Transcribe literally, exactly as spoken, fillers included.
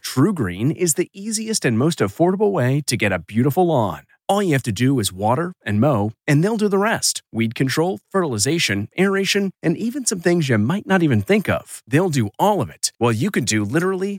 TruGreen is the easiest and most affordable way to get a beautiful lawn. All you have to do is water and mow, and they'll do the rest. Weed control, fertilization, aeration, and even some things you might not even think of. They'll do all of it, while you can do literally